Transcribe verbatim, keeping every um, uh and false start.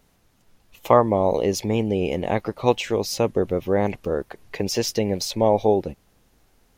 Farmall is mainly an agricultural suburb of Randburg, consisting of small holdings.